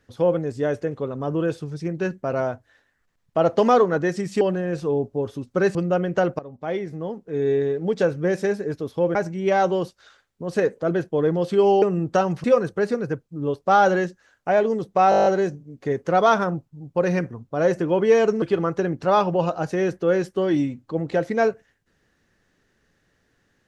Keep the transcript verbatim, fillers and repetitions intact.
jóvenes ya estén con la madurez suficiente para, para tomar unas decisiones o por sus precios fundamental para un país, ¿no? Eh, muchas veces estos jóvenes guiados, no sé, tal vez por emoción, tan presiones, presiones de los padres. Hay algunos padres que trabajan, por ejemplo, para este gobierno, yo quiero mantener mi trabajo, vos haces esto, esto, y como que al final